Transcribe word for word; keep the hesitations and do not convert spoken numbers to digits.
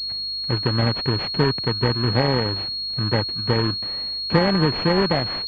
as they manage to escape the deadly horrors that they can will share with us.